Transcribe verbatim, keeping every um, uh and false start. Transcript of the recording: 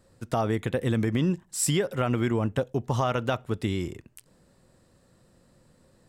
තාවයකට එළඹෙමින් සිය රණවිරුවන්ට උපහාර දක්වති.